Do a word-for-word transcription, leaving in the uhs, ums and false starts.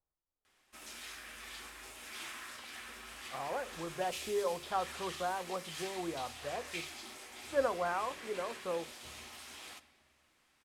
Alright, we're back here on Couch Coach Live. Once again, we are back. It's been a while, you know, so